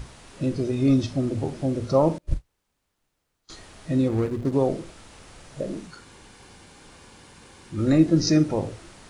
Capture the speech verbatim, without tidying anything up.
into the hinge from the, from the top, and you're ready to go. Neat and simple.